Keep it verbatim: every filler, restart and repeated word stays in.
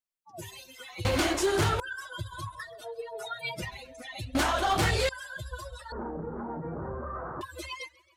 Into the room, I know you want it, all over you.